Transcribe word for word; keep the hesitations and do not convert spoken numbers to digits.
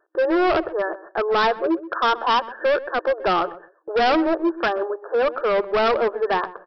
Soon there will appear a lively, compact, short-coupled dog, well knit in frame with tail curled well over the back.